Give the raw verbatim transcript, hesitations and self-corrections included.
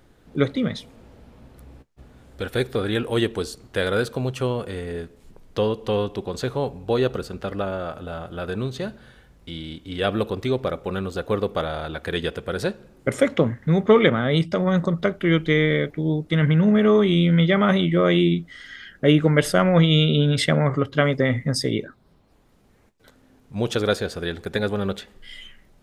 lo estimes. Perfecto, Adriel. Oye, pues te agradezco mucho eh, todo, todo tu consejo. Voy a presentar la, la- la denuncia y, y hablo contigo para ponernos de acuerdo para la querella, ¿te parece? Perfecto, ningún problema. Ahí estamos en contacto. Yo te, tú tienes mi número y me llamas y yo ahí, ahí conversamos y iniciamos los trámites enseguida. Muchas gracias, Adriel. Que tengas buena noche.